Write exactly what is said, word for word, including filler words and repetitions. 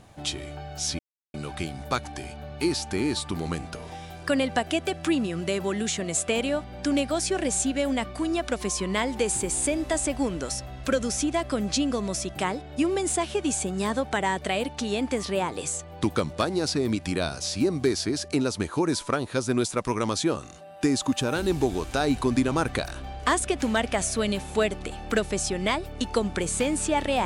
Sino que impacte. Este es tu momento. Con el paquete Premium de Evolution Stereo, tu negocio recibe una cuña profesional de sesenta segundos, producida con jingle musical y un mensaje diseñado para atraer clientes reales. Tu campaña se emitirá cien veces en las mejores franjas de nuestra programación. Te escucharán en Bogotá y Cundinamarca. Haz que tu marca suene fuerte, profesional y con presencia real.